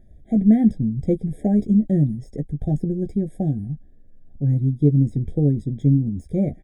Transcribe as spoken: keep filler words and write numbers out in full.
Had Manton taken fright in earnest at the possibility of fire, or had he given his employees a genuine scare?